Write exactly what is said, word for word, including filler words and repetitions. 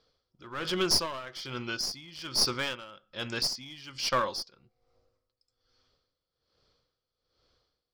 The regiment saw action in the Siege of Savannah and the Siege of Charleston.